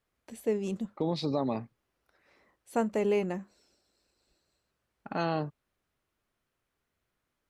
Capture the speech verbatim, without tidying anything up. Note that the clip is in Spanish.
de ese vino. ¿Cómo se llama? Santa Elena. Ah,